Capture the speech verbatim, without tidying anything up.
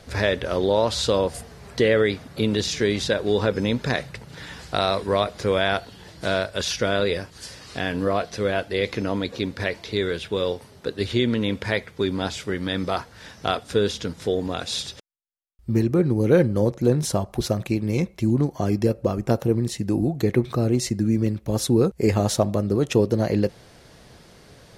Had a loss of dairy industries that will have an impact uh, right throughout uh, Australia and right throughout the economic impact here as well. But the human impact we must remember uh, first and foremost. Melbourne නුවර නෝර්ත්ලන්ඩ් සාප්පු සංකීර්ණයේ තියුණු ආයුධයක් භාවිතා කරමින් සිදු වූ ගැටුම්කාරී සිදුවීමෙන් පසුව ඒ හා සම්බන්ධව චෝදනා එල්ල